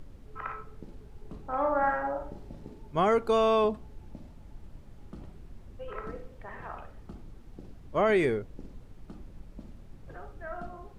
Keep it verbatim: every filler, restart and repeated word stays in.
Hello. Marco. Wait, where's the house? Where are you?